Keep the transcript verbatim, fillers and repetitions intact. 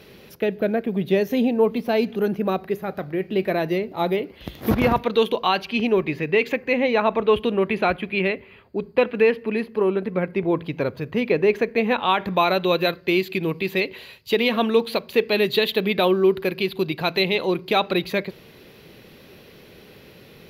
Subscribe करना, क्योंकि जैसे ही नोटिस आई तुरंत ही हम आपके साथ अपडेट लेकर आ जाए आ गए क्योंकि यहाँ पर दोस्तों आज की ही नोटिस है। देख सकते हैं यहाँ पर दोस्तों नोटिस आ चुकी है उत्तर प्रदेश पुलिस प्रोन्नति भर्ती बोर्ड की तरफ से। ठीक है, देख सकते हैं आठ बारह दो हज़ार तेईस की नोटिस है। चलिए हम लोग सबसे पहले जस्ट अभी डाउनलोड करके इसको दिखाते हैं और क्या परीक्षा के